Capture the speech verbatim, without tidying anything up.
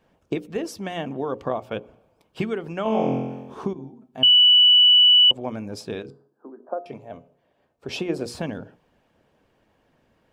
If this man were a prophet, he would have known who and what woman this is who is touching him, for she is a sinner."